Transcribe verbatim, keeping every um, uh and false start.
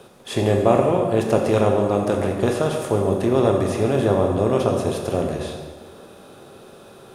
Sin embargo, esta tierra abundante en riquezas fue motivo de ambiciones y abandonos ancestrales.